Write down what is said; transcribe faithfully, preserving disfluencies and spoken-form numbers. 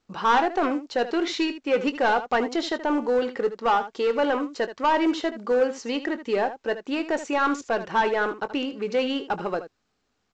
भारतं चतुरशीत्यधिक पञ्चशतं गोल् कृत्वा केवलं चत्वारिंशत् गोल् स्वीकृत्य प्रत्येकस्यां स्पर्धायाम् अपि विजयी अभवत्।